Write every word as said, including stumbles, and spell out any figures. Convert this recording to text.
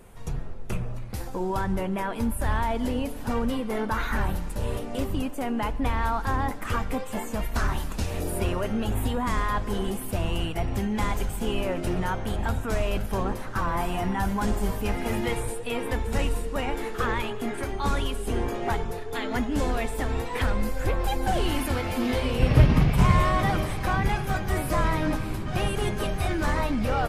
Wander now inside, leave pony there behind. If you turn back now, a cockatrice you'll find. Say what makes you happy, say that the magic's here. Do not be afraid, for I am not one to fear. Cause this is the place where I can throw all you see. But I want more, so come pretty please with me. With the cattle, carnival design, baby get in line, you're